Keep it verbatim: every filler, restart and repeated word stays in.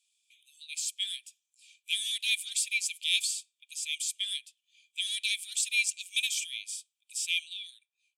The Holy Spirit. There are diversities of gifts, but the same Spirit. There are diversities of ministries, but the same Lord.